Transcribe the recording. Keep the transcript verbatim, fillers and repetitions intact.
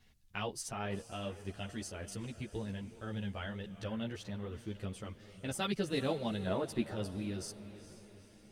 outside of the countryside. So many people in an urban environment don't understand where their food comes from. And it's not because they don't want to know, it's because we as